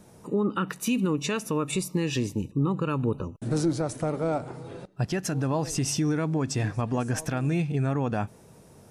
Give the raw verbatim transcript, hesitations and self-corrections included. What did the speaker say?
Он активно участвовал в общественной жизни, много работал. Отец отдавал все силы работе во благо страны и народа.